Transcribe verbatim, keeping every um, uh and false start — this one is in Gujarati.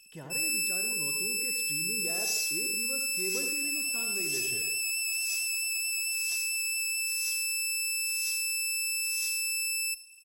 ક્યારેય વિચાર્યું નહોતું કે સ્ટ્રીમિંગ એપ્સ એક દિવસ કેબલ ટીવીનું સ્થાન લઈ લેશે.